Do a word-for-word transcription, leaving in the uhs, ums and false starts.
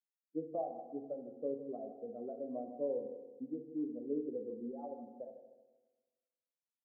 Your thought is just under socialized at eleven months old. You just needed a little bit of a reality check.